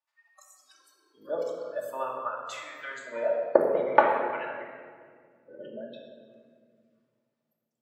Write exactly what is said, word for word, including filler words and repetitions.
Nope, I fell out about two thirds of the way up. You can put it there.